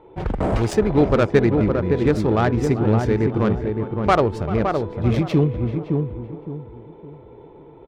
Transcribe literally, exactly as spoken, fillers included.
Você ligou para a Perepio Energia Solar e Segurança Eletrônica. Para orçamentos, digite um.